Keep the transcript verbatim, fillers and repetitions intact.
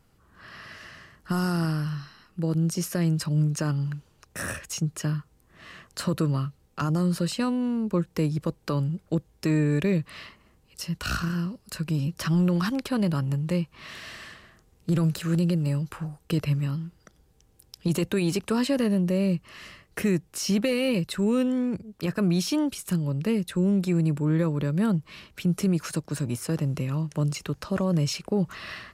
아, 먼지 쌓인 정장. 크, 진짜 저도 막 아나운서 시험 볼 때 입었던 옷들을 이제 다 저기 장롱 한 켠에 놨는데 이런 기분이겠네요. 보게 되면. 이제 또 이직도 하셔야 되는데 그 집에 좋은 약간 미신 비슷한 건데 좋은 기운이 몰려오려면 빈틈이 구석구석 있어야 된대요. 먼지도 털어내시고